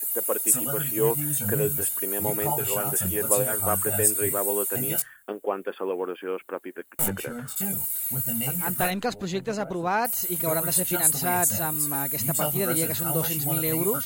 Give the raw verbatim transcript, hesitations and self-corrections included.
de participació que des del primer moment el govern de les Illes Balears va pretendre i va voler tenir en quant a l'elaboració del propi decret. Entenem que els projectes aprovats i que hauran de ser finançats amb aquesta partida, diria que són dos-cents mil euros,